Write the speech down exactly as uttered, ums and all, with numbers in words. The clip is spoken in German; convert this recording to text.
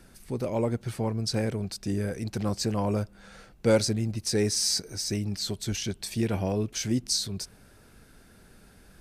von der Anlageperformance her und die internationalen Börsenindizes sind so zwischen vier Komma fünf Schweiz und